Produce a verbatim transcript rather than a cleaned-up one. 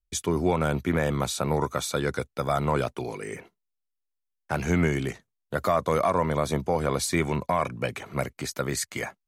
istui huoneen pimeimmässä nurkassa jököttävään nojatuoliin. Hän hymyili ja kaatoi aromilasin pohjalle siivun Ardbeg-merkkistä viskiä.